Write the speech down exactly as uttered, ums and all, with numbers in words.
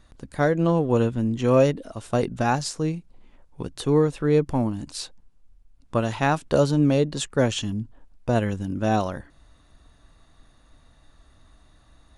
The Cardinal would have enjoyed a fight vastly with two or three opponents, but a half dozen made discretion better than valor.